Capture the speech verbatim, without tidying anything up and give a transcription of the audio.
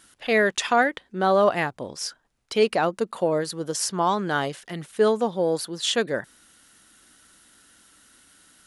Pare tart, mellow apples. Take out the cores with a small knife and fill the holes with sugar.